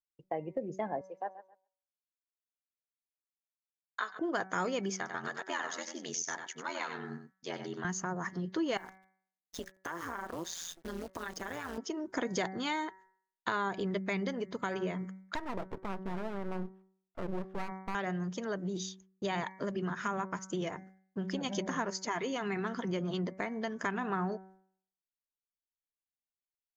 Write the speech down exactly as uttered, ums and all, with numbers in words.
kita gitu bisa nggak sih, Kak? Aku nggak tahu ya bisa apa nggak, tapi harusnya sih bisa. Cuma yang jadi masalahnya itu ya kita harus nemu pengacara yang mungkin kerjanya uh, independen gitu kali ya. Kan ada tuh pengacara yang memang uh, swasta dan mungkin lebih ya lebih mahal lah pasti ya. Mungkin ya kita harus cari yang memang kerjanya independen karena mau